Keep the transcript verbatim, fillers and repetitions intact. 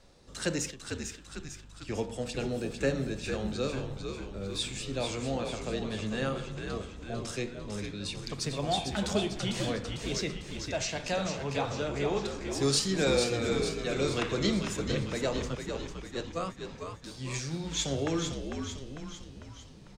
très descriptif, qui reprend finalement des thèmes des différentes œuvres, euh, suffit largement à faire travailler l'imaginaire pour entrer dans l'exposition. Donc c'est vraiment introductif, ouais. Et c'est à chacun, regardeur et autres. C'est aussi, le, le, il y a l'œuvre éponyme, qui s'appelle La Garde de Frépillade, qui joue son rôle, son rôle, son rôle, son rôle.